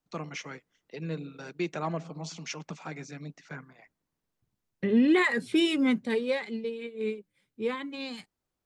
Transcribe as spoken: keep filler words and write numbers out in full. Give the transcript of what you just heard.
محترمه شويه، لان ال- بيئه العمل في مصر مش الطف حاجه زي ما انت فاهمه يعني. لا، في متهيألي يعني